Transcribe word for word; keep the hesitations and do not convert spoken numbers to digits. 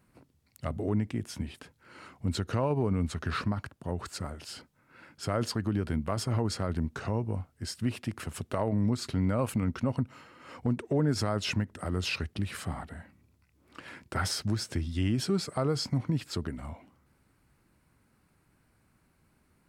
Aber ohne geht's nicht. Unser Körper und unser Geschmack braucht Salz. Salz reguliert den Wasserhaushalt im Körper, ist wichtig für Verdauung, Muskeln, Nerven und Knochen und ohne Salz schmeckt alles schrecklich fade. Das wusste Jesus alles noch nicht so genau.